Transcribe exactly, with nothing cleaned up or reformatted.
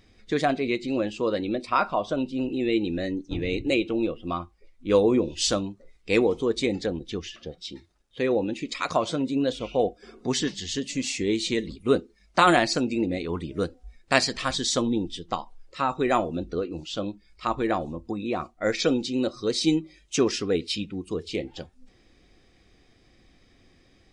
就像这节经文说的，你们查考圣经，因为你们以为内中有什么？有永生，给我做见证的就是这经。所以我们去查考圣经的时候，不是只是去学一些理论，当然圣经里面有理论，但是它是生命之道，它会让我们得永生，它会让我们不一样，而圣经的核心就是为基督做见证。